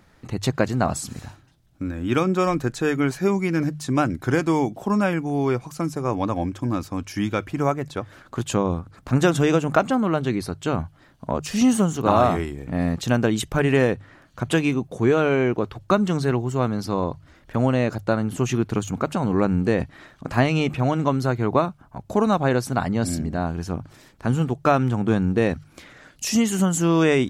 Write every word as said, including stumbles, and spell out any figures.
대책까지 나왔습니다. 네, 이런저런 대책을 세우기는 했지만 그래도 코로나십구의 확산세가 워낙 엄청나서 주의가 필요하겠죠. 그렇죠. 당장 저희가 좀 깜짝 놀란 적이 있었죠. 어, 추신수 선수가 아, 예, 예. 예, 지난달 이십팔일에 갑자기 그 고열과 독감 증세를 호소하면서 병원에 갔다는 소식을 들어서 좀 깜짝 놀랐는데 어, 다행히 병원 검사 결과 어, 코로나 바이러스는 아니었습니다. 음. 그래서 단순 독감 정도였는데 추신수 선수의